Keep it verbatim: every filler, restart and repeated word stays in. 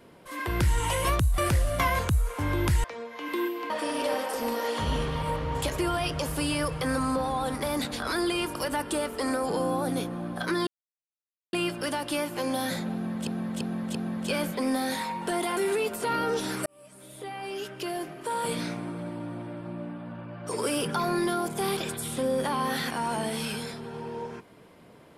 Can't be waiting for you in the morning. I'ma leave without giving a warning. I'ma leave without giving a, giving a. But every time we say goodbye, we all know that it's a lie.